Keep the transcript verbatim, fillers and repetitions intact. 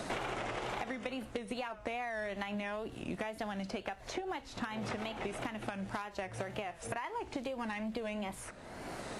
Everybody's busy out there, and I know you guys don't want to take up too much time to make these kind of fun projects or gifts. What I like to do when I'm doing is